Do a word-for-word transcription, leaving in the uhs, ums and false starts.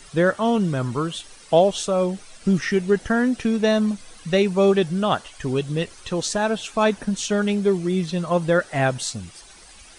their own members also, who should return to them, they voted not to admit till satisfied concerning the reason of their absence.